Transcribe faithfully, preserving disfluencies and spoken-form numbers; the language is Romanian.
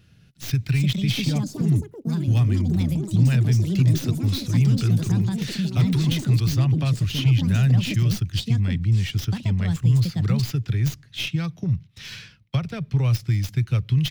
Se trăiește și acum, oameni buni. Nu mai avem timp să construim pentru atunci când o să am patruzeci și cinci de ani și eu o să câștig mai bine și o să fie mai frumos. Vreau să trăiesc și acum. Partea proastă este că atunci